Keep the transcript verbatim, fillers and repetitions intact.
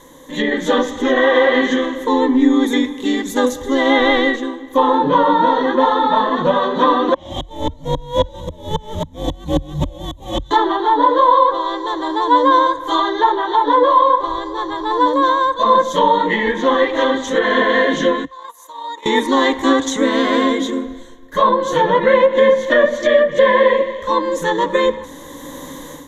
Gives us pleasure, for music gives us pleasure, for la la la la la la la. A song is like a treasure, a song is like a treasure. Come celebrate this festive day, come celebrate.